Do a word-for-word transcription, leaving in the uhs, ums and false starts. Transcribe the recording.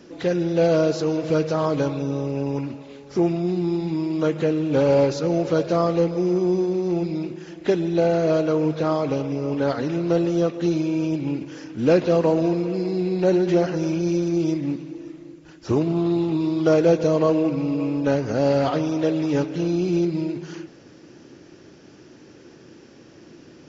كلا سوف تعلمون ثم كلا سوف تعلمون كلا لو تعلمون علم اليقين لترون الجحيم ثم لترونها عين اليقين